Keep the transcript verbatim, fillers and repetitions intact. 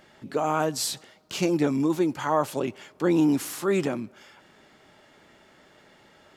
God's kingdom moving powerfully, bringing freedom.